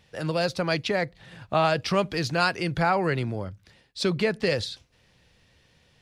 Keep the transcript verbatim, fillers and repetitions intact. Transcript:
And the last time I checked, uh, Trump is not in power anymore. So get this.